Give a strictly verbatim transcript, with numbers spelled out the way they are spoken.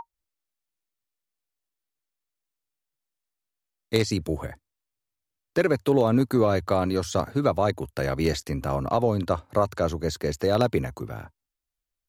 Esipuhe. Tervetuloa nykyaikaan, jossa hyvä vaikuttajaviestintä on avointa, ratkaisukeskeistä ja läpinäkyvää.